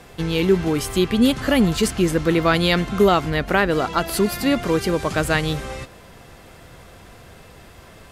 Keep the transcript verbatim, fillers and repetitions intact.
любой степени хронические заболевания. Главное правило – отсутствие противопоказаний.